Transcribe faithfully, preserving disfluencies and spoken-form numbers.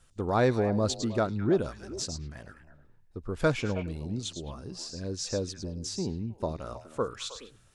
The rival must be gotten rid of in some manner. The professional means was, as has been seen, thought of first.